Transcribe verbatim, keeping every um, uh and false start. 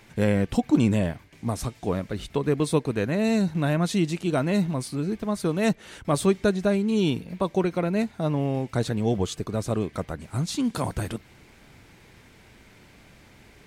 えー、特にね、まあ、昨今やっぱり人手不足でね悩ましい時期がね、まあ、続いてますよね。まあ、そういった時代にやっぱこれからね、あのー、会社に応募してくださる方に安心感を与える